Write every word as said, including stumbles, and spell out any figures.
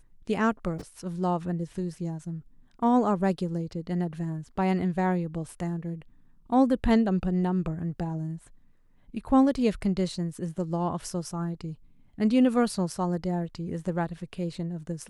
The outbursts of love and enthusiasm, all are regulated in advance by an invariable standard. All depend upon number and balance. Equality of conditions is the law of society, and universal solidarity is the ratification of this